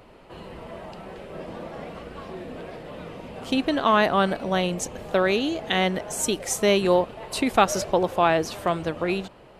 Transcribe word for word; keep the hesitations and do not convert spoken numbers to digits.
Keep an eye on lanes three and six. They're your two fastest qualifiers from the region.